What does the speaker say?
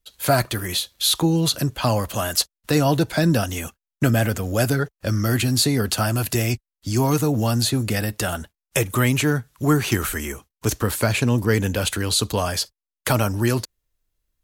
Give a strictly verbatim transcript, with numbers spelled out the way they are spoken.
Factories, schools, and power plants, they all depend on you. No matter the weather, emergency, or time of day, you're the ones who get it done. At Grainger, we're here for you with professional-grade industrial supplies. Count on real